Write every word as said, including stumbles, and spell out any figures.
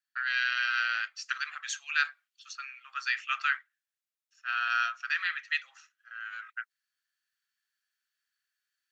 تستخدمها بسهولة، خصوصا لغة زي فلاتر، ف... فدايما بتريد اوف.